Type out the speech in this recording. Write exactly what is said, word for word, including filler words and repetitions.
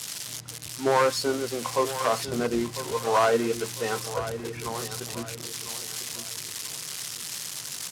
Morrison is in close proximity to a variety of advanced educational institutions.